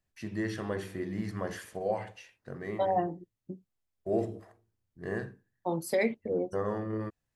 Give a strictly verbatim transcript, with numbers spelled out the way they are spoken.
te deixa mais feliz, mais forte também, né? É, Corpo, né? com certeza.